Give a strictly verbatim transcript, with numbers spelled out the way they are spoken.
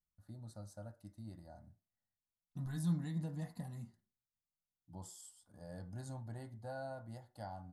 في مسلسلات كتير يعني. بريزون بريك ده بيحكي عن ايه؟ بص، بريزون بريك ده بيحكي عن